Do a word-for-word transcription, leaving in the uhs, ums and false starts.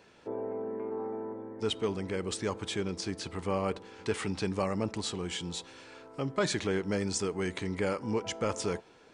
This building gave us the opportunity to provide different environmental solutions, and basically it means that we can get much better